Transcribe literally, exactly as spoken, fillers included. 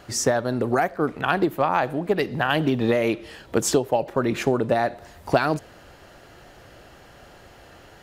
Seven, the record ninety-five. We'll get it ninety today, but still fall pretty short of that. Clouds